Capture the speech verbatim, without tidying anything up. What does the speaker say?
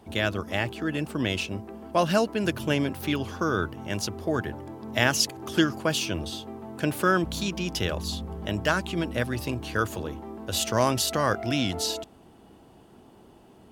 gather accurate information while helping the claimant feel heard and supported. Ask clear questions, confirm key details, and document everything carefully. A strong start leads